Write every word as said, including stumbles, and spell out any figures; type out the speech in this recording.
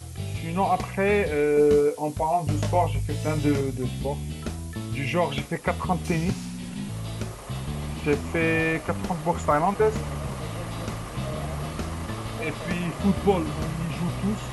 Sinon, après, euh, en parlant de sport, j'ai fait plein de, de sports. Du genre, j'ai fait quatre ans de tennis. J'ai fait quatre ans de boxe thaïlandaise. Et puis, football, on y joue tous.